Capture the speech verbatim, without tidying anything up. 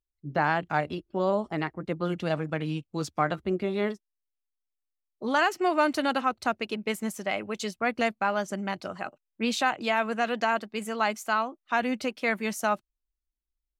that are equal and equitable to everybody who's part of Pink Careers. Let us move on to another hot topic in business today, which is work-life balance and mental health. Risha, yeah, without a doubt, a busy lifestyle. How do you take care of yourself?